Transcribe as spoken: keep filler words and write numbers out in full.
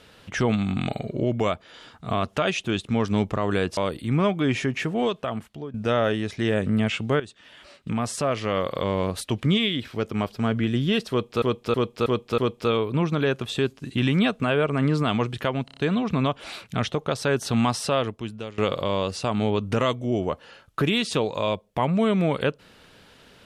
Причем оба тач, то есть можно управлять, и много еще чего, там вплоть до, если я не ошибаюсь, массажа э, ступней в этом автомобиле есть. Вот, вот, вот, вот, вот нужно ли это все это или нет, наверное, не знаю. Может быть, кому-то это и нужно, но что касается массажа, пусть даже э, самого дорогого кресел, э, по-моему, это